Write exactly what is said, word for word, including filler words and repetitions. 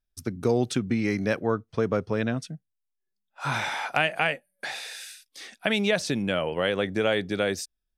Is the goal to be a network play-by-play announcer? I, I, I mean, yes and no, right? Like, did I, did I